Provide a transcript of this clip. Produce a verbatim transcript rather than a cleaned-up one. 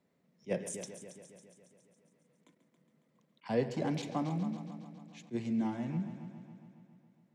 Jetzt. Halt die Anspannung, spür hinein.